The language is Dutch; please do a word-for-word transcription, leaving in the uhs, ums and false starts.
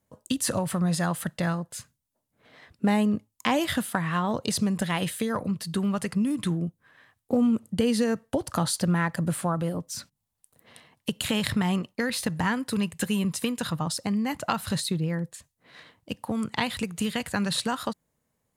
iets over mezelf vertelt. Mijn eigen verhaal is mijn drijfveer om te doen wat ik nu doe. Om deze podcast te maken bijvoorbeeld. Ik kreeg mijn eerste baan toen ik drieëntwintig was en net afgestudeerd. Ik kon eigenlijk direct aan de slag als